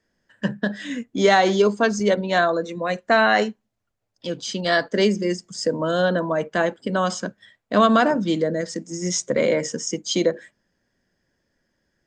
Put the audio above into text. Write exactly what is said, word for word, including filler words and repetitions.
E aí eu fazia a minha aula de Muay Thai, eu tinha três vezes por semana Muay Thai, porque, nossa, é uma maravilha, né? Você desestressa, você tira.